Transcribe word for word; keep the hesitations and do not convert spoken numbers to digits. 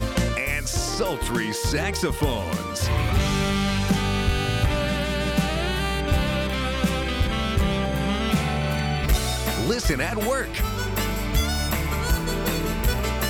and sultry saxophones. Listen at work,